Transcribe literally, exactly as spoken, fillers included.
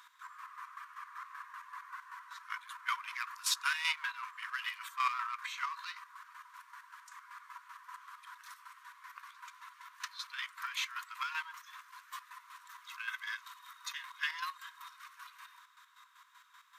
It's building up the steam and it'll be ready to fire up shortly. Steam pressure at the moment is around about ten pounds.